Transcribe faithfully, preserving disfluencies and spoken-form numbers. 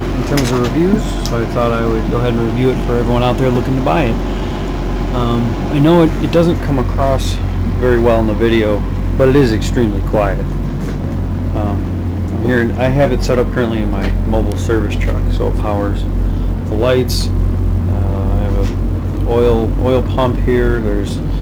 in terms of reviews, so I thought I would go ahead and review it for everyone out there looking to buy it. Um, I know it, it doesn't come across very well in the video, but it is extremely quiet. Um, I'm here, I have it set up currently in my mobile service truck, so it powers the lights. Uh, I have an oil oil pump here. There's